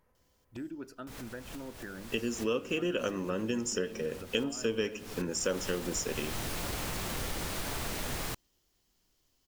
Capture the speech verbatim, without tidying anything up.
Due to its unconventional appearance, it is located on London Circuit, in Civic, in the center of the city.